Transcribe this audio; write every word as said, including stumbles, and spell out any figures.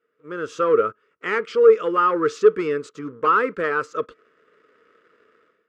Minnesota actually allow recipients to bypass a